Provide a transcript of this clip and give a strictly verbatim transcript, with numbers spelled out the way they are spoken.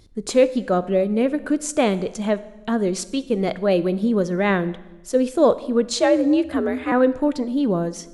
The turkey gobbler never could stand it to have others speak in that way when he was around, so he thought he would show the newcomer how important he was.